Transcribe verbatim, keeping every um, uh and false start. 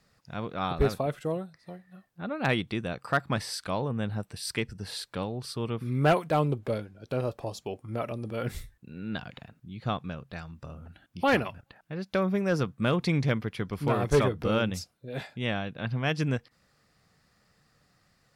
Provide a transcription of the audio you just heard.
I, uh, P S five controller? Sorry, no. I don't know how you do that. Crack my skull and then have the escape of the skull sort of... Melt down the bone. I don't know if that's possible. Melt down the bone. No, Dan. You can't melt down bone. You Why not? I just don't think there's a melting temperature before no, it stops burning. Yeah, yeah I'd, I'd imagine that...